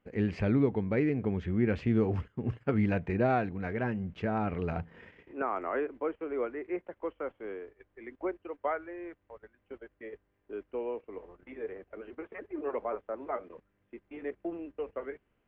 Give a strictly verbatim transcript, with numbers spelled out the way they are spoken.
el saludo con Biden como si hubiera sido una bilateral, una gran charla. No, no, por eso digo, estas cosas, eh, el encuentro vale por el hecho de que eh, todos los líderes están allí presentes y uno los va saludando. Si tiene puntos a veces